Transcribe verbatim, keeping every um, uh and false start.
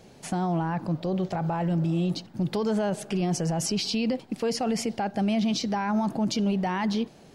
lá com todo o trabalho ambiente, com todas as crianças assistidas, e foi solicitado também a gente dar uma continuidade